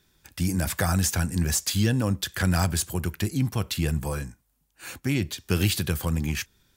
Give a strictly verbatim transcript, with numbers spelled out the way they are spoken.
die in Afghanistan investieren und Cannabisprodukte importieren wollen. Bild berichtete von den Gesprächen.